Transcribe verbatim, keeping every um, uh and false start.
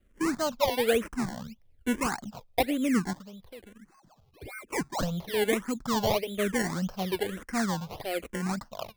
You don't dare to waste time. Besides, every minute is important. Then to the headquarters and go down and time to get his cargo discharged for the next day.